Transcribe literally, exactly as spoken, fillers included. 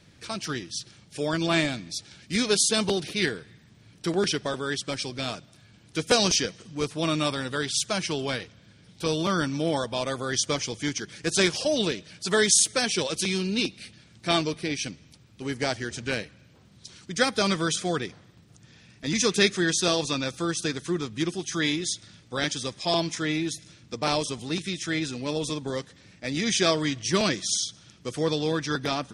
countries, foreign lands. You've assembled here to worship our very special God, to fellowship with one another in a very special way, to learn more about our very special future. It's a holy, it's a very special, it's a unique convocation that we've got here today. We drop down to verse forty. And you shall take for yourselves on that first day the fruit of beautiful trees, branches of palm trees, the boughs of leafy trees and willows of the brook, and you shall rejoice before the Lord your God for